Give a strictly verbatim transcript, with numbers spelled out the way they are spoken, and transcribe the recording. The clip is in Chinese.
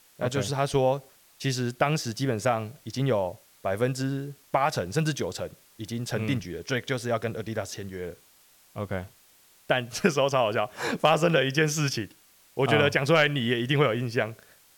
那就是他说，其实当时基本上已经有百分之八成甚至九成已经成定局了、嗯、Drake 就是要跟 Adidas 签约了。OK， 但这时候超好笑，发生了一件事情，我觉得讲出来你也一定会有印象。